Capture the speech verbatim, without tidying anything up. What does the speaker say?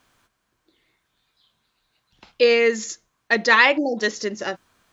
is a diagonal distance of